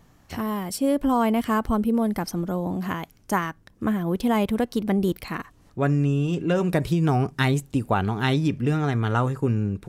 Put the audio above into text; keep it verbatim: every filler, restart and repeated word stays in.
ค่ะชื่อพลอยนะคะพรพิมลกับสำโรงค่ะจากมหาวิทยาลัยธุรกิจบัณฑิตค่ะวันนี้เริ่มกันที่น้องไอซ์ดีกว่าน้องไอซ์หยิบเรื่องอะไรมาเล่าให้คุณ